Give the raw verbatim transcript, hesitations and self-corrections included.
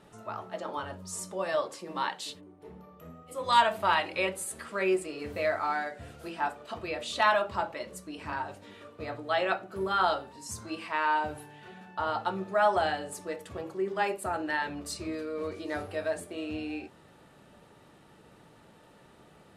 well, I don't want to spoil too much. It's a lot of fun. It's crazy. There are, we have, we have shadow puppets, we have, we have light up gloves, we have uh, umbrellas with twinkly lights on them to, you know, give us the